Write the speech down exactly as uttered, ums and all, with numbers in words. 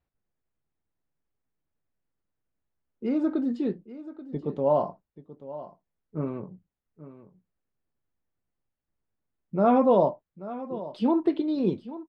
永続でじゅうってことは、ってことは、うん、うん。なるほど、なるほど。基本的に、基本